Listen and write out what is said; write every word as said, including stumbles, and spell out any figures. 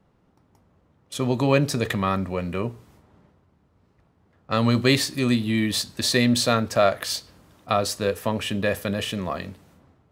So we'll go into the command window, and we'll basically use the same syntax as the function definition line.